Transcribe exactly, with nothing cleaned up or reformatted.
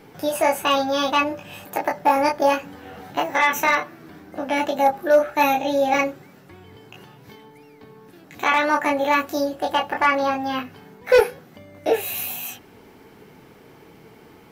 Ki selesainya kan cepet banget ya, gak kerasa udah tiga puluh hari kan. Sekarang mau ganti lagi tiket pertaniannya.